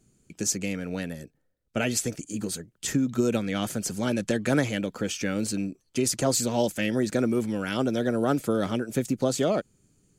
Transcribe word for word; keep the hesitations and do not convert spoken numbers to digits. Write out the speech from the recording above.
make this a game and win it. But I just think the Eagles are too good on the offensive line that they're going to handle Chris Jones. And Jason Kelce's a Hall of Famer. He's going to move him around, and they're going to run for one hundred fifty plus yards.